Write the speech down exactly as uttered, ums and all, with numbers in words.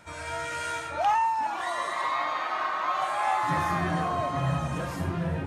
Yesterday, yesterday,